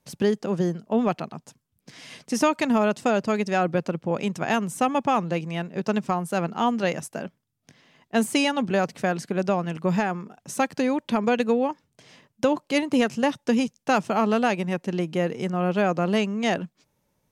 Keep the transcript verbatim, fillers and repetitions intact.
sprit och vin om vartannat. Till saken hör att företaget vi arbetade på inte var ensamma på anläggningen utan det fanns även andra gäster. En sen och blöt kväll skulle Daniel gå hem. Sagt och gjort, han började gå. Dock är det inte helt lätt att hitta för alla lägenheter ligger i några röda längor.